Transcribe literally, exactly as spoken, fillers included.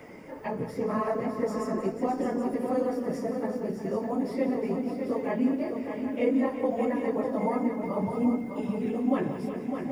Aproximadamente sesenta y cuatro armas de fuego, trescientas veintidós municiones de distinto calibre en las comunas de Puerto Montt, Mauquín y Los Molles.